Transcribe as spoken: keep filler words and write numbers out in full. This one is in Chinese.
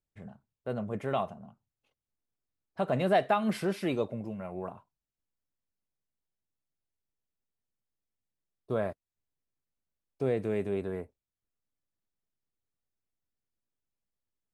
识呢？咱怎么会知道他呢？他肯定在当时是一个公众人物了。对对对对对